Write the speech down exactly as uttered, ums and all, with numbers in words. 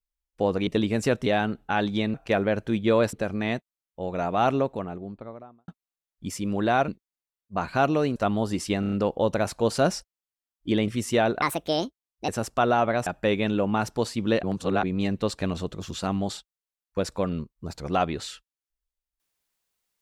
podría inteligencia artificial alguien que Alberto y yo es internet o grabarlo con algún programa y simular, bajarlo y estamos diciendo otras cosas y la artificial hace que esas palabras se apeguen lo más posible a los movimientos que nosotros usamos pues con nuestros labios.